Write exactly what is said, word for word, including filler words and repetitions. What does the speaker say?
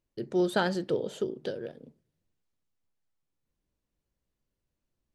不算是多数的人。